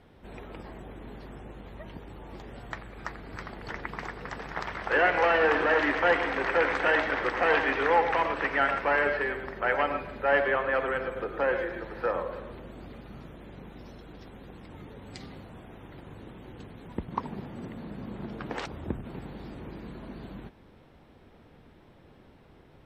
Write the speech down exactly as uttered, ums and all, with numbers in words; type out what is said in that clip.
The young ladies making this presentation of the posies are all promising young players who may one day be on the other end of the posies themselves.